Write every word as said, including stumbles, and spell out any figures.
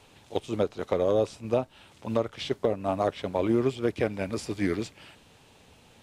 otuz metrekare arasında. Bunları kışlık barınağına akşam alıyoruz ve kendilerini ısıtıyoruz.